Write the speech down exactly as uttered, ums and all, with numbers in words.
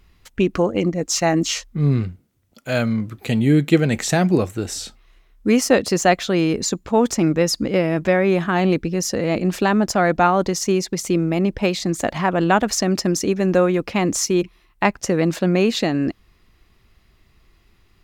people in that sense. Mm. Um, can you give an example of this? Research is actually supporting this uh, very highly because uh, inflammatory bowel disease, we see many patients that have a lot of symptoms, even though you can't see active inflammation.